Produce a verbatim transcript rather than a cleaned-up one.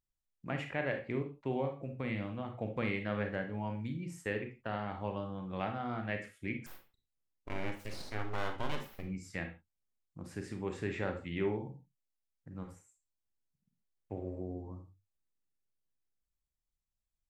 Mas, cara, eu tô acompanhando, acompanhei, na verdade, uma minissérie que tá rolando lá na Netflix, que se chama Adolescência. Não sei se você já viu. Não, pô,